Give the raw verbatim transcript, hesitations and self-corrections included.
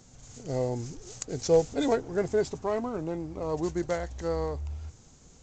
Um, and so anyway, we're going to finish the primer, and then uh, we'll be back uh,